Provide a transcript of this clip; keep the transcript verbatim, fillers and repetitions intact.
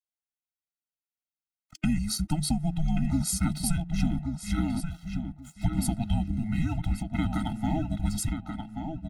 É isso, então Salvador é um certo certo jogo, certo certo jogo. Foi em Salvador algum momento, para carnaval, alguma coisa assim, carnaval,